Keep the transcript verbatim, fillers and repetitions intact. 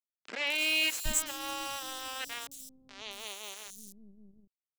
Praise the Lord.